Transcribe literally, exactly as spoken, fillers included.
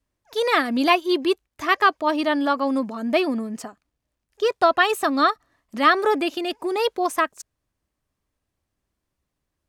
किन हामीलाई यी बित्थाका पहिरन लगाउनु भन्दै हुनुहुन्छ? के तपाईँसँग राम्रो देखिने कुनै पोसाक छ?